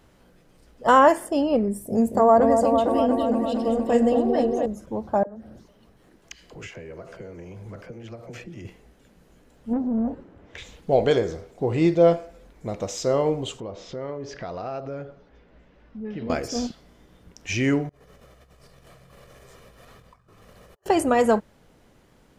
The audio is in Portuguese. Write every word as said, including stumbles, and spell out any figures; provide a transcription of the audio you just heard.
Ah, sim, eles instalaram recentemente, acho que não faz nenhum mês que eles colocaram. Poxa, aí é bacana, hein? Bacana de ir lá conferir. Uhum. Bom, beleza. Corrida, natação, musculação, escalada. O que mais? Gil. Fez mais algum?